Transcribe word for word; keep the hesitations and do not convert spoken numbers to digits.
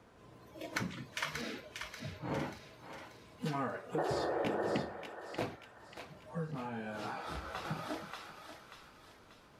All right, let's, let's where's my, uh,